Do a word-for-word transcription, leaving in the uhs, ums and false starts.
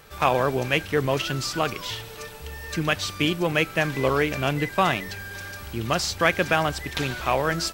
power will make your motion sluggish. Too much speed will make them blurry and undefined. You must strike a balance between power and speed.